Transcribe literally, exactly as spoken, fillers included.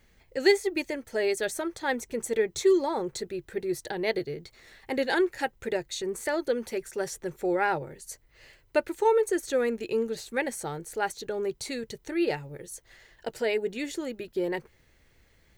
Elizabethan plays are sometimes considered too long to be produced unedited, and an uncut production seldom takes less than four hours. But performances during the English Renaissance lasted only two to three hours. A play would usually begin at